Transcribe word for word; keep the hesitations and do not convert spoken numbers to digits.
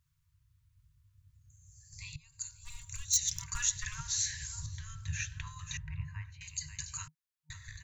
Я как бы не против, но каждый раз когда-то что-то переходить, это как